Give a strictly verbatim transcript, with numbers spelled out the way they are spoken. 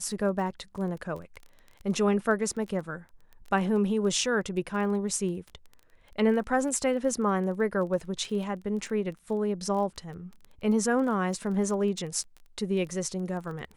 to go back to Glennaquoich and join Fergus MacIvor, by whom he was sure to be kindly received, and in the present state of his mind the rigour with which he had been treated fully absolved him, in his own eyes, from his allegiance to the existing government.